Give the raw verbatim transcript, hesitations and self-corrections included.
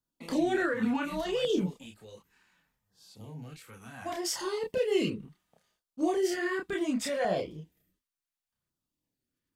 quarter in one lane. Equal. So much for that. What is happening? What is happening today?